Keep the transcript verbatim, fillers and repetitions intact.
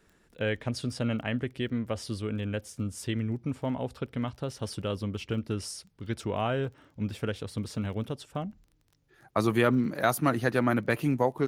Äh, kannst du uns dann einen Einblick geben, was du so in den letzten zehn Minuten vorm Auftritt gemacht hast? Hast du da so ein bestimmtes Ritual, um dich vielleicht auch so ein bisschen herunterzufahren? Also wir haben erstmal, ich hatte ja meine Backing Vocals